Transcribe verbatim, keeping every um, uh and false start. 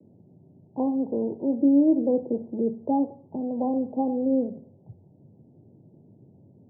Anger ubi lotus with dust and wanton meat.